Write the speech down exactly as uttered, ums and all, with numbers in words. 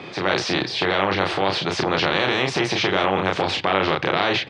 se, vai, se chegarão os reforços da segunda janela, nem sei se chegarão reforços para as laterais.